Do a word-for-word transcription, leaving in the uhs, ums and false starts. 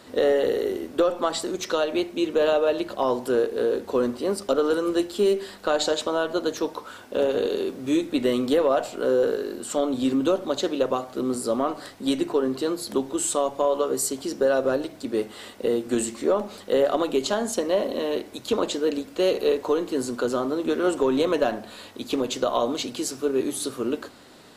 dört maçta üç galibiyet, bir beraberlik aldı Corinthians. Aralarındaki karşılaşmalarda da çok büyük bir denge var. Son yirmi dört maça bile baktığımız zaman yedi Corinthians, dokuz Sao Paulo ve sekiz beraberlik gibi gözüküyor. Ama geçen sene iki maçı da ligde Corinthians'ın kazandığını görüyoruz. Gol yemeden iki maçı da almış. iki sıfır ve üç sıfırlık